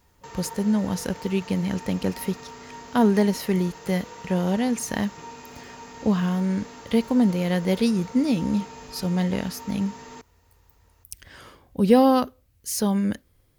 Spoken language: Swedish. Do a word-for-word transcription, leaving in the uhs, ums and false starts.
på stenos, att ryggen helt enkelt fick alldeles för lite rörelse. Och han rekommenderade ridning som en lösning. Och jag som